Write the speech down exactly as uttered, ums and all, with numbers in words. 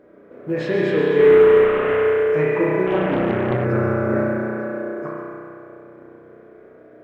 nel senso che è completamente contraria